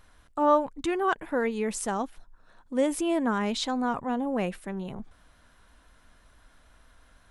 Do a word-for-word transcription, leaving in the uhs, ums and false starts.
Oh, do not hurry yourself. Lizzie and I shall not run away from you.